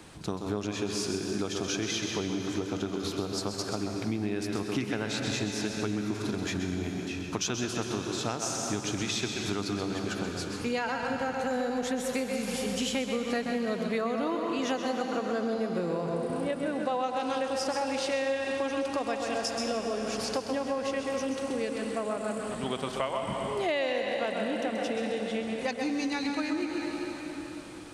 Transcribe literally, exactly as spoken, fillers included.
To wiąże się z ilością sześciu pojemników dla każdego gospodarstwa. W skali gminy jest to kilkanaście tysięcy pojemników, które musimy wymienić. Potrzebny jest na to czas i oczywiście wyrozumiałość mieszkańców. Ja akurat muszę stwierdzić, dzisiaj był termin odbioru i żadnego problemu nie było. Nie był bałagan, ale starali się porządkować teraz chwilowo. Już stopniowo się porządkuje ten bałagan. Długo to trwało? Nie, dwa dni tam czy jeden dzień. Jak wymieniali pojemniki?